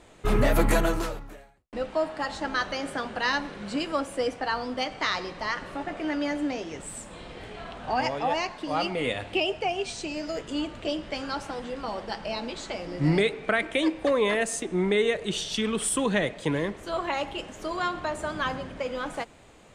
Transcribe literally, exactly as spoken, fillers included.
Meu povo, quero chamar a atenção pra, de vocês para um detalhe, tá? Foca aqui nas minhas meias. Olha, olha, olha aqui, olha a meia. Quem tem estilo e quem tem noção de moda é a Michelle, né? Me, pra quem conhece, meia estilo Surrec, né? Surrec, Sur é um personagem que tem uma série